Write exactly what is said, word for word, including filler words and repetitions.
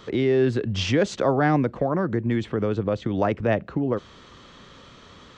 is just around the corner. Good news for those of us who like that cooler.